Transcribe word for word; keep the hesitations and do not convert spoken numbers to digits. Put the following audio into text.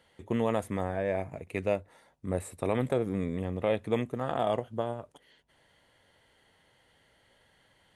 يكون ونس معايا كده. بس طالما انت يعني رأيك كده، ممكن اروح بقى.